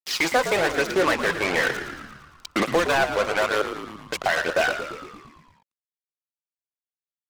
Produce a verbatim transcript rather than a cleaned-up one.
She's not seen her sister in like thirteen years. Before that was another prior to that.